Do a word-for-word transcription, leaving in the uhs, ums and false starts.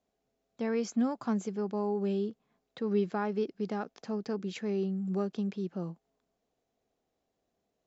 there is no conceivable way to revive it without totally betraying working people.